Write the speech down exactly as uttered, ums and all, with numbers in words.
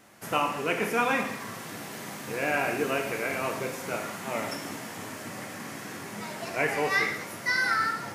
Stop. You like it, Sally? Yeah, you like it, eh? Oh, good stuff. All right. Nice holster.